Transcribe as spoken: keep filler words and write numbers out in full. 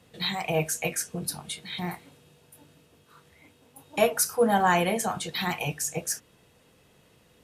จุดห้า x x คูณ สองจุดห้า x คูณอะไรได้ สองจุดห้า x x